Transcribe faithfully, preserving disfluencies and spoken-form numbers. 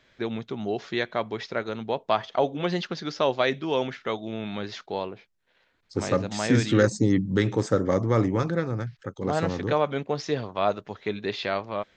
deu muito mofo e acabou estragando boa parte. Algumas a gente conseguiu salvar e doamos para algumas escolas, Você mas a sabe que se maioria. estivesse bem conservado, valia uma grana, né? Para Mas não colecionador. ficava bem conservado, porque ele deixava.